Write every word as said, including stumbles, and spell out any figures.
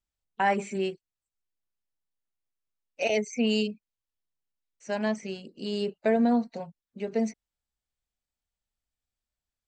Ay, sí, eh, sí, son así, y, pero me gustó. Yo pensé